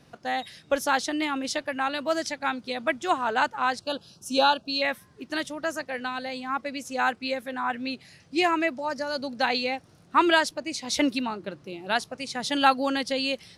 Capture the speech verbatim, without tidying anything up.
पता है प्रशासन ने हमेशा करनाल में बहुत अच्छा काम किया है, बट जो हालात आजकल सीआरपीएफ, इतना छोटा सा करनाल है, यहाँ पे भी सीआरपीएफ एंड आर्मी, ये हमें बहुत ज़्यादा दुखदाई है। हम राष्ट्रपति शासन की मांग करते हैं, राष्ट्रपति शासन लागू होना चाहिए,